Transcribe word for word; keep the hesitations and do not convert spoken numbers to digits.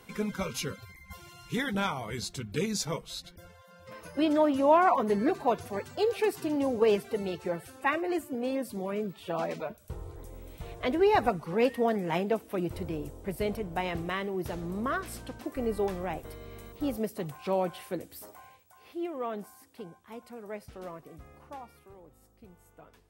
Culture. Here now is today's host. We know you're on the lookout for interesting new ways to make your family's meals more enjoyable. And we have a great one lined up for you today, presented by a man who is a master cook in his own right. He is Mister George Phillips. He runs King Ital Restaurant in Crossroads, Kingston.